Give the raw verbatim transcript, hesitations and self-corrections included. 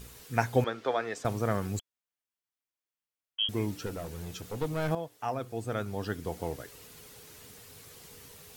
na komentovanie samozrejme musí Google Chat alebo niečo podobného, ale pozerať môže kdokoľvek.